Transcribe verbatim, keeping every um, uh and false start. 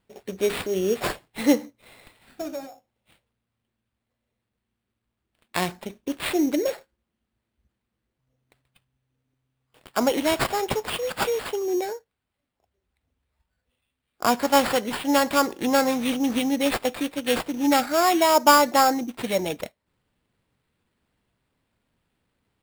to this week. Artık bitsin değil mi? Ama ilaçtan çok su içiyorsun Lina. Arkadaşlar üstünden tam inanın yirmi yirmi beş dakika geçti. Lina hala bardağını bitiremedi.